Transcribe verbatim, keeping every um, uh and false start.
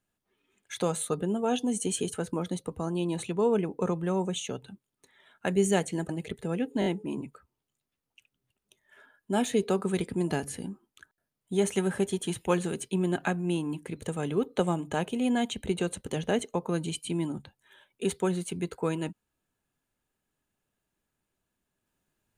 Что особенно важно, здесь есть возможность пополнения с любого лю- рублевого счета. Обязательно на криптовалютный обменник. Наши итоговые рекомендации. Если вы хотите использовать именно обменник криптовалют, то вам так или иначе придется подождать около десяти минут. Используйте биткоин